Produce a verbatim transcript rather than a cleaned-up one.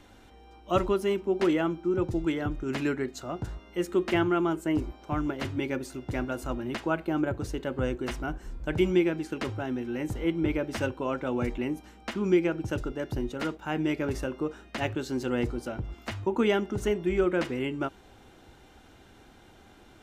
अर्को चाहिँ Poco yam to raw Poco yam to related छ। यसको क्यामेरामा चाहिँ फ्रन्टमा एट मेगापिक्सलको क्यामेरा छ भने क्वाड क्यामेराको सेटअप रहेको यसमा thirteen मेगापिक्सलको primary lens, eight मेगापिक्सलको ultra wide lens, to मेगापिक्सलको depth sensor raw five मेगापिक्सलको macro sensor रहेको छ। पोको याम टू चाहिँ दुईवटा भेरिएन्टमा